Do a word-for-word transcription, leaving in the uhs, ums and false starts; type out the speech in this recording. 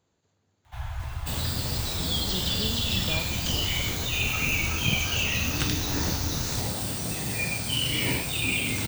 включи гарри поттер.